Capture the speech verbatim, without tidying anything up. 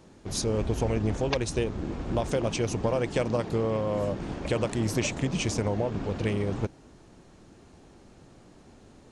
Toți oamenii din fotbal este la fel aceeași supărare, chiar dacă, chiar dacă există și critici, este normal după trei